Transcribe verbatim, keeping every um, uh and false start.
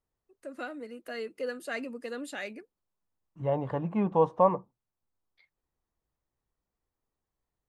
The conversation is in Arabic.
طب هعمل ايه؟ طيب كده مش عاجب وكده مش عاجب. يعني خليكي متوسطنة.